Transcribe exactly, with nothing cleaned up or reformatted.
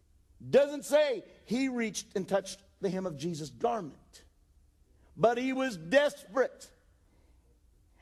Doesn't say he reached and touched the hem of Jesus' garment. But he was desperate.